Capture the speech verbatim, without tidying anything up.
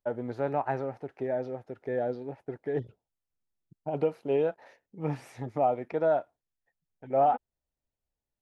بالنسبة لي اللي هو عايز أروح تركيا، عايز أروح تركيا، عايز أروح تركيا. هدف ليّا، بس بعد كده اللي هو